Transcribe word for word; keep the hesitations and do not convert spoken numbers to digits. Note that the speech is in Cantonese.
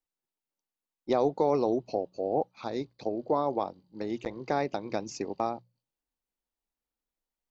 有個老婆婆喺土瓜灣美景街等緊小巴